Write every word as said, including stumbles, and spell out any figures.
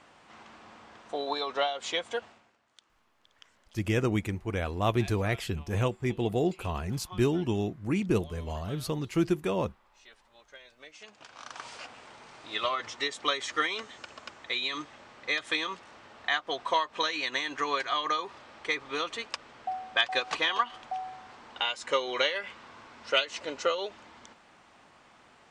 four-wheel drive shifter. Together we can put our love into action to help people of all kinds build or rebuild their lives on the truth of God. Shiftable transmission, your large display screen, A M, F M, Apple CarPlay and Android Auto capability, backup camera, ice cold air, traction control,